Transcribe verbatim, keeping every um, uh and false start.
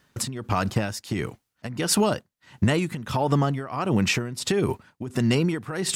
It's in your podcast queue. And guess what? Now you can call them on your auto insurance too with the Name Your Price